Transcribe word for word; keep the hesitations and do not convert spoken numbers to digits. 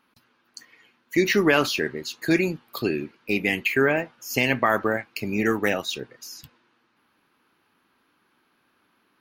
Future rail service could include a Ventura-Santa Barbara commuter rail service.